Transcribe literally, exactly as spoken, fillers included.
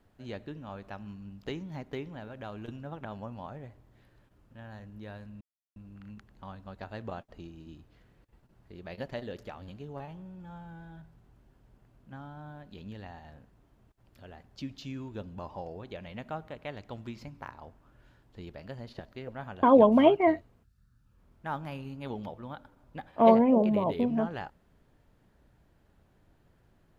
Bây giờ cứ ngồi tầm tiếng hai tiếng là bắt đầu lưng nó bắt đầu mỏi mỏi rồi, nên là giờ ngồi ngồi cà phê bệt thì thì bạn có thể lựa chọn những cái quán nó nó dạng như là gọi là chill chill gần bờ hồ á. Dạo này nó có cái cái là công viên sáng tạo, thì bạn có thể search cái trong đó, hoặc là ở quận mấy đó? Nó ở ngay ngay quận một luôn á. Nó, Ồ, cái, ngay quận cái địa một điểm nó là